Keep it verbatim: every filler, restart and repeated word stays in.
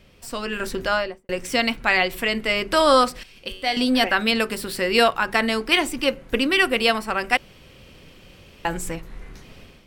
sobre el resultado de las elecciones para el Frente de Todos. Está en línea también lo que sucedió acá en Neuquén, así que primero queríamos arrancar.